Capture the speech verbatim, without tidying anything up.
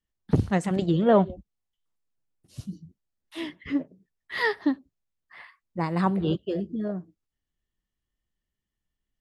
Rồi xong đi diễn luôn. Là là không diễn dữ chưa?